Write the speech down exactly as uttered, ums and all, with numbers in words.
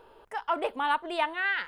ก็เอาเด็กมารับเลี้ยงอ่ะ